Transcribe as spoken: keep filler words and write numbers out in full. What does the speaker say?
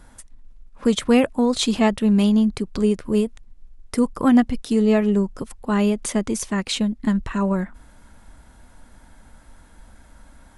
which were all she had remaining to plead with, took on a peculiar look of quiet satisfaction and power.